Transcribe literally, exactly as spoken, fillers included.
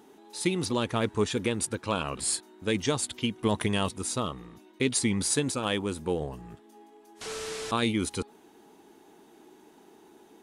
Seems like I push against the clouds, they just keep blocking out the sun. It seems since I was born. I used to